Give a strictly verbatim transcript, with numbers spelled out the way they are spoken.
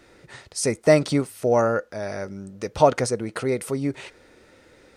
to say thank you for um, the podcast that we create for you.